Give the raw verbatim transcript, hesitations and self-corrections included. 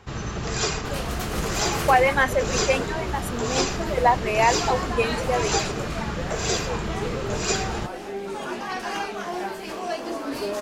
Fue además el pequeño de nacimiento de la Real Audiencia de Chile.